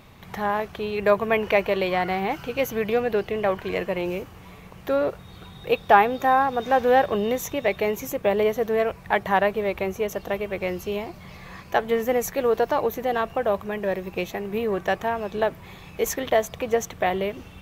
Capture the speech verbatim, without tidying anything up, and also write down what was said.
था कि डॉक्यूमेंट क्या क्या ले जाने हैं, ठीक है। इस वीडियो में दो तीन डाउट क्लियर करेंगे। तो एक टाइम था, मतलब दो हज़ार उन्नीस की वैकेंसी से पहले, जैसे दो हज़ार अठारह की वैकेंसी या सत्रह की वैकेंसी है, तब जिस दिन स्किल होता था उसी दिन आपका डॉक्यूमेंट वेरिफिकेशन भी होता था, मतलब स्किल टेस्ट के जस्ट पहले